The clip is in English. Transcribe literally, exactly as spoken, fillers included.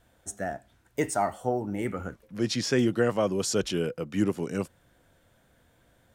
that it's our whole neighborhood. But you say your grandfather was such a, a beautiful influence.